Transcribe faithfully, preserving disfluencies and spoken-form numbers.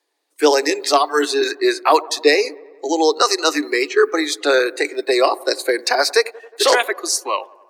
Filling in, Zombers is, is out today. A little, nothing nothing major, but he's uh, taking the day off. That's fantastic. The so, traffic was slow.